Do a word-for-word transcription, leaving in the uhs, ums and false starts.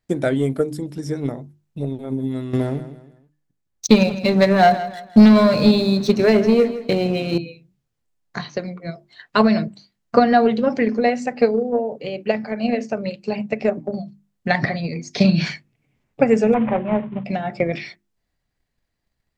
Sienta bien con su inclusión, no. No, no, no, no, no. Sí, es verdad. No, y ¿qué te iba a decir? Eh, ah, se me olvidó. Ah, bueno, con la última película esta que hubo, eh, Blancanieves, también la gente quedó como Blancanieves, que pues eso Blancanieves como que nada que ver.